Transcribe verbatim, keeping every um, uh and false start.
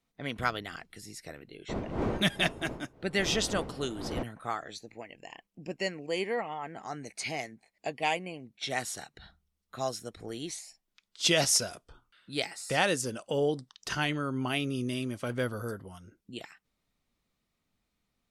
I mean, probably not, because he's kind of a douche. But, but there's just no clues in her car is the point of that. But then later on, on the tenth, a guy named Jessup calls the police. Jessup? Yes. That is an old-timer, miney name if I've ever heard one. Yeah.